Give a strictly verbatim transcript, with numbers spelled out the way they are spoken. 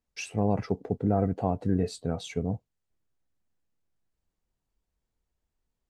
Şu sıralar çok popüler bir tatil destinasyonu.